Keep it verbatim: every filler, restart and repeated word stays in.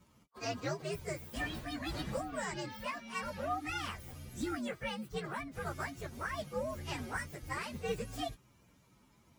Then don't miss the seriously rigid pool run in South Attleboro, Mass. You and your friends can run from a bunch of live pools, and lots of times there's a chick